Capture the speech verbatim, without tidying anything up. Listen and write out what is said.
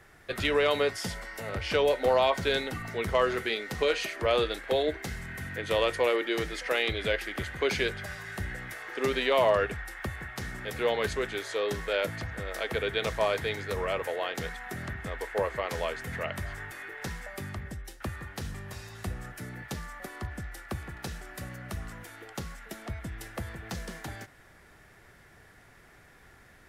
And derailments uh, show up more often when cars are being pushed rather than pulled. And so that's what I would do with this train, is actually just push it through the yard and through all my switches so that uh, I could identify things that were out of alignment uh, before I finalized the track.